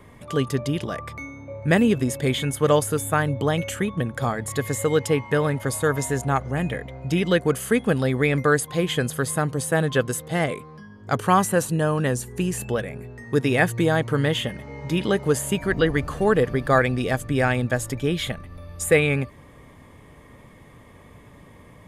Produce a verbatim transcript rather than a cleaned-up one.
to D L I C. Many of these patients would also sign blank treatment cards to facilitate billing for services not rendered. D L I C would frequently reimburse patients for some percentage of this pay, a process known as fee splitting. With the F B I permission, D L I C was secretly recorded regarding the F B I investigation, saying,